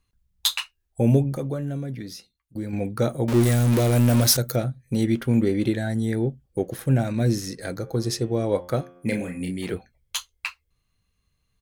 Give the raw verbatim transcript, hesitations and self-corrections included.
Omugga gwa Namajuzi gwe mugga oguyamba bannamasaka n'ebitundu ebiriraanyeewo okufuna amazzi agakozesebwa awaka ne mu nnimiro.